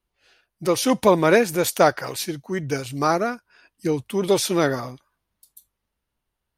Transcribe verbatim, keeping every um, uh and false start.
Del seu palmarès destaca el Circuit de Smara i el Tour del Senegal.